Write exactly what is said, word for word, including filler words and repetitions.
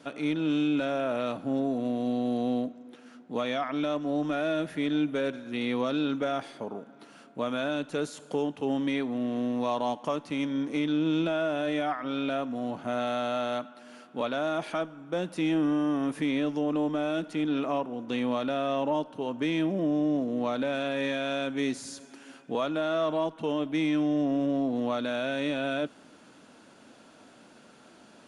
إلا هو ويعلم ما في البر والبحر وما تسقط من ورقة إلا يعلمها ولا حبة في ظلمات الأرض ولا رطب ولا يابس ولا رطب ولا يابس